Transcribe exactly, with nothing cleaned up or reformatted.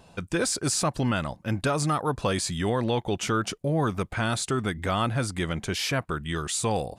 This is supplemental and does not replace your local church or the pastor that God has given to shepherd your soul.